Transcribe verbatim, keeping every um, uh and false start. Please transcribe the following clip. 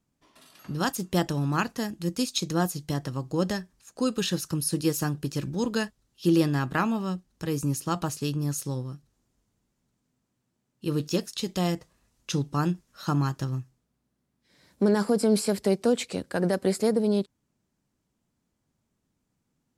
двадцать пятого марта две тысячи двадцать пятого года в Куйбышевском суде Санкт-Петербурга Елена Абрамова произнесла последнее слово. Его текст читает Чулпан Хаматова. Мы находимся в той точке, когда преследование